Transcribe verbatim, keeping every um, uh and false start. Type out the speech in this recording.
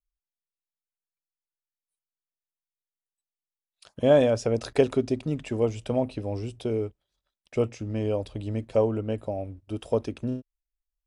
Et ouais, et ça va être quelques techniques, tu vois, justement, qui vont juste. euh, tu vois, tu mets entre guillemets K O le mec en deux trois techniques.